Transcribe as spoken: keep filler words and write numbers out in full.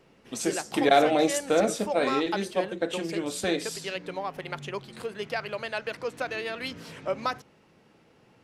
Vocês criaram uma instância para eles do aplicativo de vocês. Directement, Raphaël Marcello qui creuse l'écart, il emmène Albert Costa derrière lui. Euh,